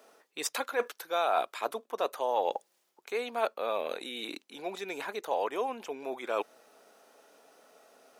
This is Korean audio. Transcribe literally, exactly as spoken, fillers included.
이 스타크래프트가 바둑보다 더 게임, 어, 이 인공지능이 하기 더 어려운 종목이라고